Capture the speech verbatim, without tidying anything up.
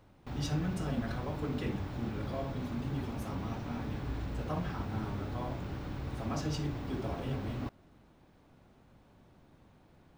ดิฉันมั่นใจนะครับว่าคนเก่งคุณแล้วก็เป็นคนที่มีความสามารถมากเนี่ยจะต้องหางานแล้วก็สามารถใช้ชีวิตอยู่ต่อได้อย่างแน่นอน